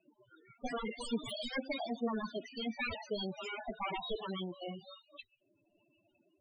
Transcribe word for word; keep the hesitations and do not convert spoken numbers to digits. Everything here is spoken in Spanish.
Pero la experiencia es la más extensa y accidentada topográficamente.